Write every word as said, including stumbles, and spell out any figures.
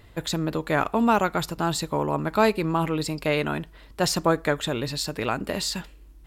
Voidaksemme tukea omaa rakasta tanssikouluamme kaikin mahdollisin keinoin tässä poikkeuksellisessa tilanteessa.